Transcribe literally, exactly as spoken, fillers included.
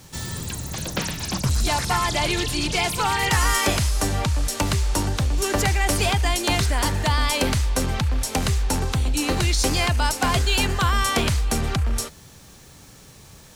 Я подарю тебе свой рай, в лучах рассвета нежно тай, и выше неба поднимай.